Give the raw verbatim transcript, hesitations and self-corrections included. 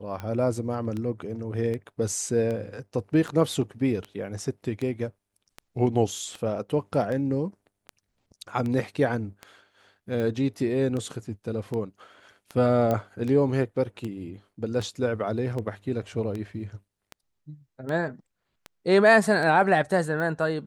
صراحة لازم اعمل لوج ان وهيك، بس آه، التطبيق نفسه كبير يعني ستة جيجا ونص، فاتوقع انه عم نحكي عن آه، جي تي اي نسخة التلفون. فاليوم هيك بركي بلشت لعب عليها وبحكي لك شو رأيي فيها. تمام. ايه بقى مثلا العاب لعبتها زمان طيب؟